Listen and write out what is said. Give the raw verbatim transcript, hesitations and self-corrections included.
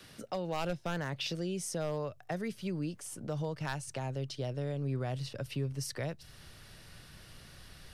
A lot of fun, actually. So every few weeks, the whole cast gathered together and we read a few of the scripts.